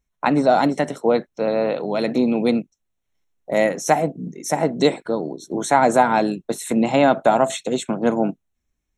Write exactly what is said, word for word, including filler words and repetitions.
عندي عندي تلات اخوات، آه، ولدين وبنت. آه، ساعة ساعة ضحك و- وساعة زعل، بس في النهاية ما بتعرفش تعيش من غيرهم.